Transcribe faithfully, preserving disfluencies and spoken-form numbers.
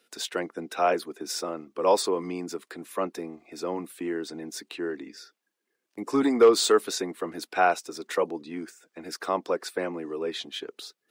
to strengthen ties with his son, but also a means of confronting his own fears and insecurities, including those surfacing from his past as a troubled youth and his complex family relationships.